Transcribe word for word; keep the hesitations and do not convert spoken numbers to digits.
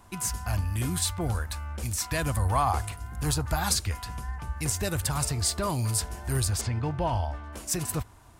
It's a new sport. Instead of a rock, there's a basket. Instead of tossing stones, there is a single ball. Since the